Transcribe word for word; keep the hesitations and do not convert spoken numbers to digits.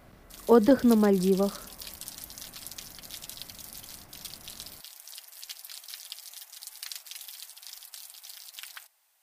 Отдых на Мальдивах.